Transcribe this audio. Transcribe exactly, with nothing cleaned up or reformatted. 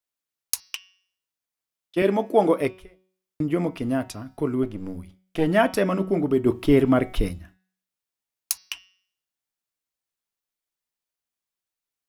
Ker mokwongo e Kenya en Jomo Kenyatta koluwe gi Moi. Kenyatta ema nokwongo bedo ker mar Kenya.